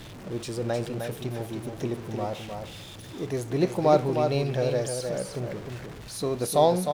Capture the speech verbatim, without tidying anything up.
which is a nineteen fifty movie with Dilip Kumar. It is Dilip Kumar who renamed her as uh, Tuntu. So the song